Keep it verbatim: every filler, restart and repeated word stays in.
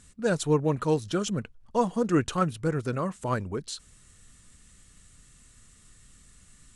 That's what one calls judgment, a hundred times better than our fine wits.